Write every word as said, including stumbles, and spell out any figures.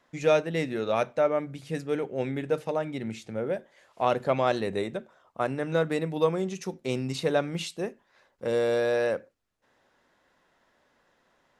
mücadele ediyordu. Hatta ben bir kez böyle on birde falan girmiştim eve. Arka mahalledeydim. Annemler beni bulamayınca çok endişelenmişti. Ee,